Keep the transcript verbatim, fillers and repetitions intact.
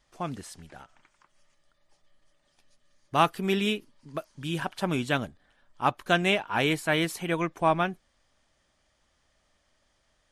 포함됐습니다. 마크 밀리 미 합참의장은 아프간 내 아이에스아이의 세력을 포함한